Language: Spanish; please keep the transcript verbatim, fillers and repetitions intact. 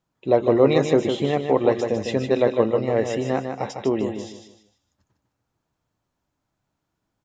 La colonia se origina por la extensión de la colonia vecina Asturias.